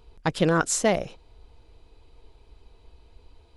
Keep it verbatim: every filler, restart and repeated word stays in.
I cannot say.